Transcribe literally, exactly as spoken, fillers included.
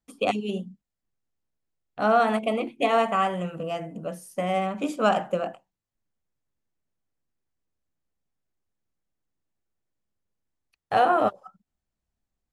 نفسي أوي. اه انا كان نفسي اوي اتعلم بجد، بس آه، مفيش وقت بقى. اه